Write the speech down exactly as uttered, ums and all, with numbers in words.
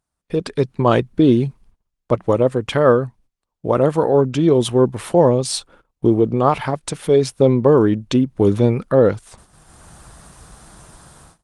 It, it might be, but whatever terror, whatever ordeals were before us, we would not have to face them buried deep within earth.